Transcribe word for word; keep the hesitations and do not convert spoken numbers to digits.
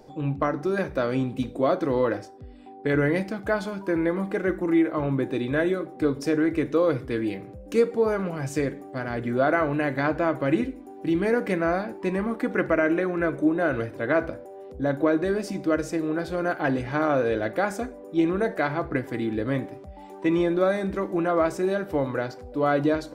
un parto de hasta veinticuatro horas, pero en estos casos tendremos que recurrir a un veterinario que observe que todo esté bien. ¿Qué podemos hacer para ayudar a una gata a parir? Primero que nada, tenemos que prepararle una cuna a nuestra gata, la cual debe situarse en una zona alejada de la casa y en una caja preferiblemente, teniendo adentro una base de alfombras, toallas